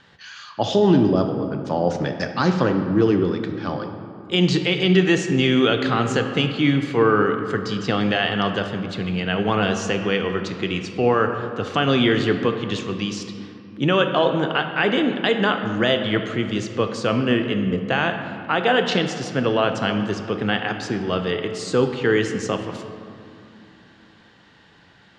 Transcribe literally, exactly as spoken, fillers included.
A whole new level of involvement that I find really, really compelling. Into, into this new uh, concept, thank you for, for detailing that, and I'll definitely be tuning in. I want to segue over to Good Eats for the final years, your book you just released. You know what, Alton, I, I didn't, I had not read your previous book, so I'm going to admit that. I got a chance to spend a lot of time with this book, and I absolutely love it. It's so curious and self